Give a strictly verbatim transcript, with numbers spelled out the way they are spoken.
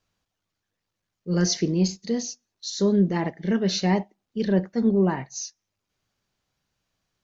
Les finestres són d'arc rebaixat i rectangulars.